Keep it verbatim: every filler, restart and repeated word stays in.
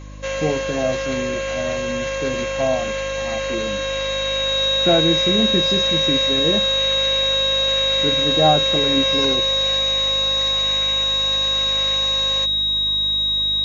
four thousand thirty-five R P M. So there's some inconsistencies there with regards to Lenz's law.